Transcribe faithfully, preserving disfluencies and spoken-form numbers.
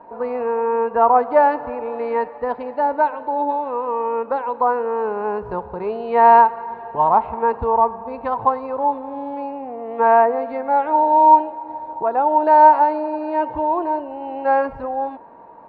درجات ليتخذ بعضهم بعضا سخريا ورحمة ربك خير مما يجمعون ولولا أن يكون الناس